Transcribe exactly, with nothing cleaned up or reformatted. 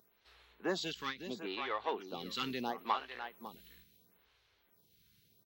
This is Frank this McGee, is Frank your host McGee, on Sunday Night Monitor. Sunday Night Monitor.